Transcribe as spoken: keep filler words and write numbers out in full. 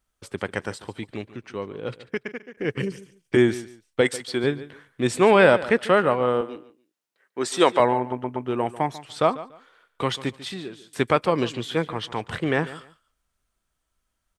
C'était pas catastrophique non plus, tu vois, mais euh, c'était c'est pas exceptionnel. Mais sinon, ouais, après, tu vois, genre, euh, aussi en parlant de, de- de l'enfance, tout ça, quand j'étais petit, c'est pas toi, mais je me souviens quand j'étais en primaire.